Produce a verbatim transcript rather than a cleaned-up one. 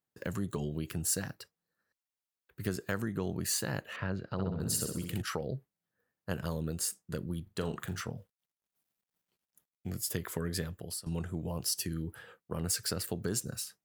every goal we can set. Because every goal we set has elements that we control and elements that we don't control. Let's take, for example, someone who wants to run a successful business.